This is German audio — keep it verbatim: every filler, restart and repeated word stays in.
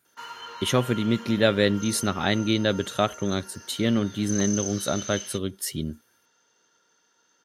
Ich hoffe, die Mitglieder werden dies nach eingehender Betrachtung akzeptieren und diesen Änderungsantrag zurückziehen.